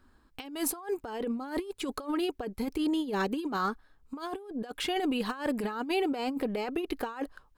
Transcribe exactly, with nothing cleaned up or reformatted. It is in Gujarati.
એમેઝોન પર મારી ચુકવણી પદ્ધતિની યાદીમાં મારું દક્ષિણ બિહાર ગ્રામીણ બેંક ડેબિટ કાર્ડ